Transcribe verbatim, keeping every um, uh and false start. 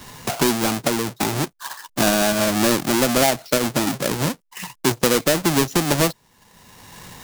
आपको एग्जाम्पल देता हूँ, मतलब बड़ा अच्छा एग्जाम्पल है इस तरह का कि जैसे बहुत